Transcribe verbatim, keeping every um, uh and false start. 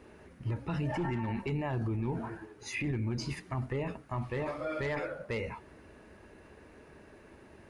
La parité des nombres énagonaux suit le motif impair, impair, pair, pair.